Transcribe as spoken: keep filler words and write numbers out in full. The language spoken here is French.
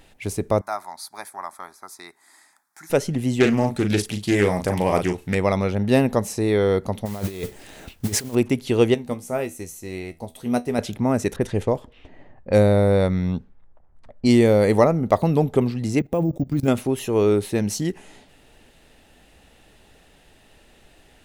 je sais pas d'avance. Bref, voilà, enfin, ça c'est plus facile visuellement que de l'expliquer en termes de radio. Mais voilà, moi j'aime bien quand, c'est, euh, quand on a des, des sonorités qui reviennent comme ça et c'est, c'est construit mathématiquement et c'est très très fort. Euh, et, euh, et voilà, mais par contre, donc, comme je vous le disais, pas beaucoup plus d'infos sur euh, ce M C.